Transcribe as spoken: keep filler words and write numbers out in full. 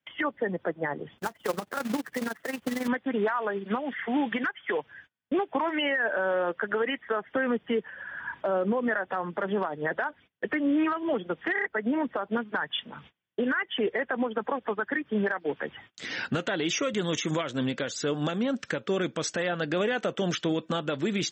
Все цены поднялись, на все, на продукты, на строительные материалы, на услуги, на все. Ну, кроме, э, как говорится, стоимости э, номера там проживания, да. Это невозможно, цены поднимутся однозначно. Иначе это можно просто закрыть и не работать. Наталья, еще один очень важный, мне кажется, момент, который постоянно говорят о том, что вот надо вывести